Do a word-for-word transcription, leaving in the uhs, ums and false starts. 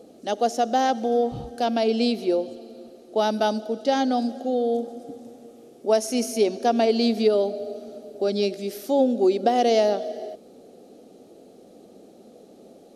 Na kwa sababu kama ilivyo kwamba mkutano mkuu wa C C M kama ilivyo kwenye vifungu ibara ya